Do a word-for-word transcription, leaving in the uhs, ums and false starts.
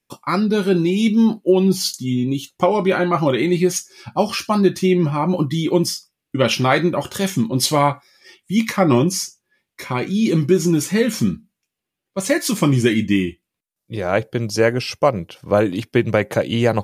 andere neben uns, die nicht Power B I machen oder ähnliches, auch spannende Themen haben und die uns überschneidend auch treffen. Und zwar, wie kann uns K I im Business helfen? Was hältst du von dieser Idee? Ja, ich bin sehr gespannt, weil ich bin bei K I ja noch